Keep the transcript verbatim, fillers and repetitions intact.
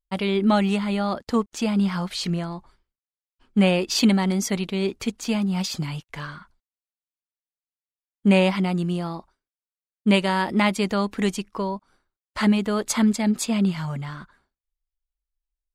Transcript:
나를 멀리하여 돕지 아니하옵시며 내 신음하는 소리를 듣지 아니하시나이까. 내 하나님이여, 내가 낮에도 부르짖고 밤에도 잠잠치 아니하오나